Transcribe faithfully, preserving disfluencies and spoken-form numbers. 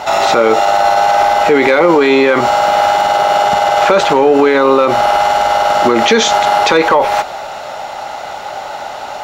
So here we go. We um, first of all we'll um, we'll just take off